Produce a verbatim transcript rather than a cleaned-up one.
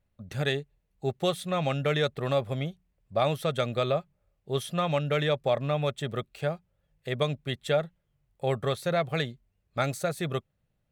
ମଧ୍ୟରେ ଉପୋଷ୍ଣମଣ୍ଡଳୀୟ ତୃଣଭୂମି, ବାଉଁଶ ଜଙ୍ଗଲ, ଉଷ୍ଣମଣ୍ଡଳୀୟ ପର୍ଣ୍ଣମୋଚୀ ବୃକ୍ଷ ଏବଂ ପିଚର୍ ଓ ଡ୍ରୋସେରା ଭଳି ମାଂସାଶୀ ବୃକ୍ଷ ।